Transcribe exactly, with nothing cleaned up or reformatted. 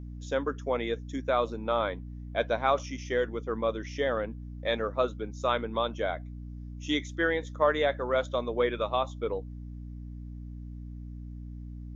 December twentieth, two thousand nine, at the house she shared with her mother Sharon and her husband Simon Monjack. She experienced cardiac arrest on the way to the hospital.